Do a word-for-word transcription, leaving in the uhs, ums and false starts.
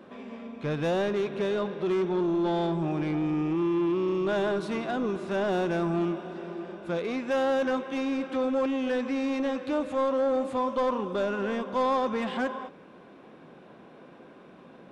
كذلك يضرب الله للناس أمثالهم فإذا لقيتم الذين كفروا فضرب الرقاب حتى